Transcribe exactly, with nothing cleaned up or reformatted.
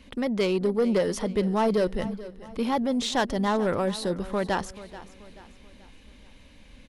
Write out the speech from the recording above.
At midday, the windows had been wide open. They had been shut an hour or so before dusk.